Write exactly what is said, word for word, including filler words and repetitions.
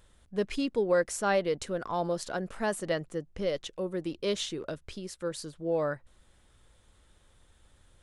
The people were excited to an almost unprecedented pitch over the issue of peace versus war.